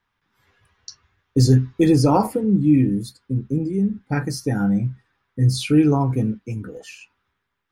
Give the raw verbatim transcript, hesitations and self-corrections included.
It is often used in Indian, Pakistani and Sri Lankan English.